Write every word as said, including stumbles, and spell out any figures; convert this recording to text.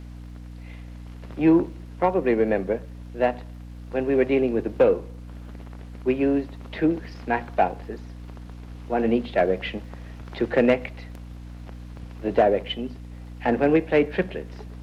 You probably remember that when we were dealing with the bow, we used two smack bounces, one in each direction, to connect the directions, and when we played triplets,